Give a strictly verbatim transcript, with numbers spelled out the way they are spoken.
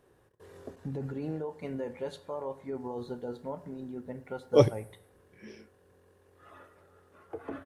The green lock in the address bar of your browser does not mean you can trust the site.